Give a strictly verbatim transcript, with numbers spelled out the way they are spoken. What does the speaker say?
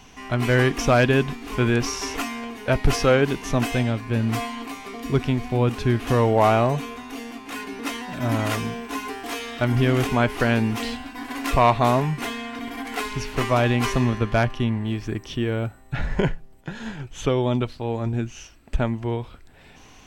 I'm very excited for this episode. It's something I've been looking forward to for a while. Um, I'm here with my friend Paham. He's providing some of the backing music here. So wonderful on his tambour.